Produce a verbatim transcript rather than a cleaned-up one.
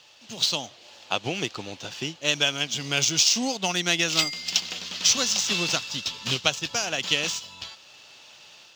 pour cent. Ah bon, mais comment t'as fait? Eh ben, je, ben, je choure dans les magasins. Choisissez vos articles, ne passez pas à la caisse.